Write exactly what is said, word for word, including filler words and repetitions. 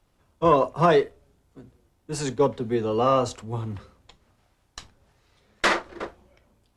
Oh, hi. This has got to be the last one.